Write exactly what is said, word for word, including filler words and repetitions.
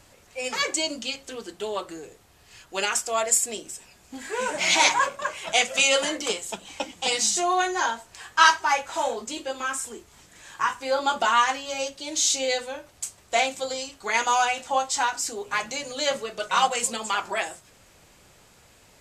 And I didn't get through the door good when I started sneezing, happy, and feeling dizzy. And sure enough, I fight cold deep in my sleep. I feel my body ache and shiver. Thankfully, Grandma ain't pork chops, who I didn't live with, but always know my breath.